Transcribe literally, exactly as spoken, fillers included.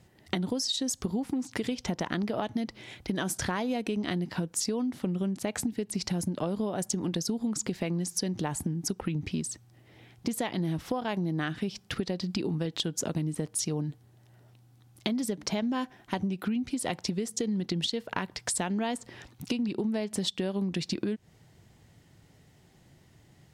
Ein russisches Berufungsgericht hatte angeordnet, den Australier gegen eine Kaution von rund sechsundvierzigtausend Euro aus dem Untersuchungsgefängnis zu entlassen, so Greenpeace. Dies sei eine hervorragende Nachricht, twitterte die Umweltschutzorganisation. Ende September hatten die Greenpeace-Aktivistinnen mit dem Schiff Arctic Sunrise gegen die Umweltzerstörung durch die Öl-